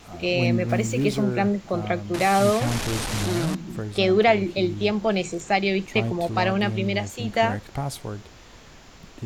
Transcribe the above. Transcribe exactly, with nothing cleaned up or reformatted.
que me parece que es un plan descontracturado, mm, que dura el, el tiempo necesario, viste, como para una primera cita.